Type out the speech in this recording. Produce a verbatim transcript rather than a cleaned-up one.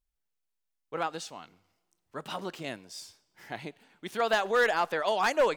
What about this one? Republicans, right? We throw that word out there. Oh, I know